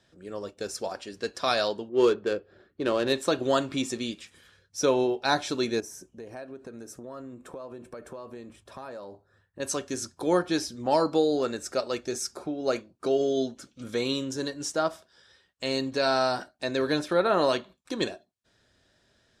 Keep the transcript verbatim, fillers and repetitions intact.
you know, like the swatches, the tile, the wood, the, you know, and it's like one piece of each. So actually this, they had with them this one twelve inch by twelve inch tile. And it's like this gorgeous marble, and it's got like this cool like gold veins in it and stuff. And, uh, and they were going to throw it out, and I'm like, give me that.